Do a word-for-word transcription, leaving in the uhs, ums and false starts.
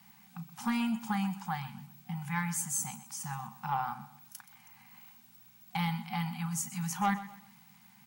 plain, plain, plain, and very succinct. So, um, and and it was it was hard.